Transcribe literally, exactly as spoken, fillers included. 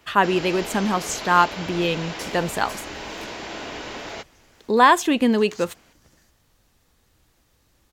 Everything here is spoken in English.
hobby, they would somehow stop being themselves. Last week and the week before,